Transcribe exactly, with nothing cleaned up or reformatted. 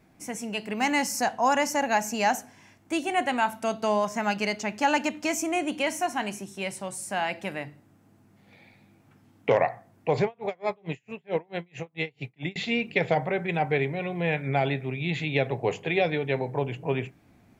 Σε συγκεκριμένες ώρες εργασίας, τι γίνεται με αυτό το θέμα, κύριε Τσακκή, αλλά και ποιες είναι οι δικές σας ανησυχίες ως ΚΕΒΕ? Τώρα, το θέμα του κατώτατου μισθού θεωρούμε εμείς ότι έχει κλείσει και θα πρέπει να περιμένουμε να λειτουργήσει για το είκοσι τρία, διότι από πρώτη πρώτη